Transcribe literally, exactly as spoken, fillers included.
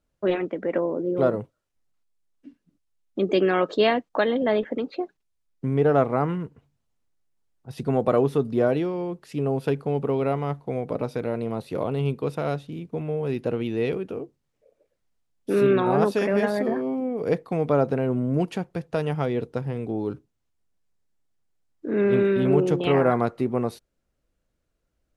obviamente, pero digo, Claro. en tecnología, ¿cuál es la diferencia? Mira la RAM, así como para uso diario, si no usáis como programas como para hacer animaciones y cosas así, como editar video y todo. Si no No, no haces creo, la verdad. eso, es como para tener muchas pestañas abiertas en Google y, y Mm, muchos ya. programas, tipo, no sé,